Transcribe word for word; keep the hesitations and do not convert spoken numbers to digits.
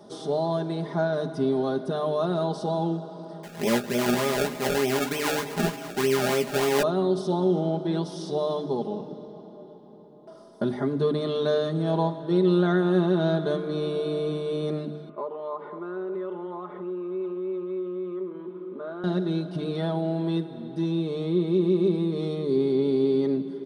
الصالحات وتواصوا وتواصوا بالحق وتواصوا بالصبر. الحمد لله رب العالمين الرحمن الرحيم مالك يوم الدين